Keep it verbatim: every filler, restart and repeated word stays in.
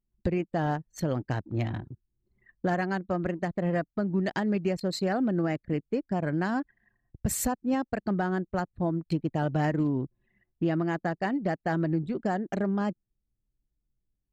Berita selengkapnya. Larangan pemerintah terhadap penggunaan media sosial menuai kritik karena pesatnya perkembangan platform digital baru. Ia mengatakan data menunjukkan remaja